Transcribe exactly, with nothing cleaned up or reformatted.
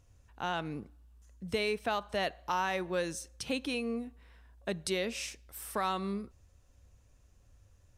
Um, they felt that I was taking a dish from